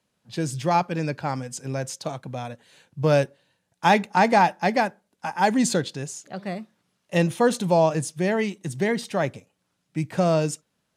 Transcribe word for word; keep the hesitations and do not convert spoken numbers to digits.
Just drop it in the comments and let's talk about it. But I I got I got I researched this. Okay. And first of all, it's very it's very striking because